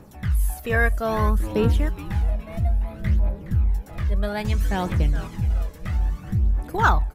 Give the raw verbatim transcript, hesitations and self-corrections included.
Spherical spaceship? The Millennium Falcon. Cool.